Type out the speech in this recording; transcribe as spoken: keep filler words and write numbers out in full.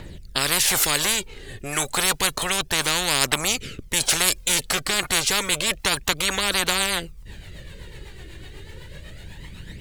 अरे शेफाली, नुक्करे पर खड़ोते दा ओह् आदमी पिछले इक घैंटे शा मिगी टकटकी मारे दा ऐ।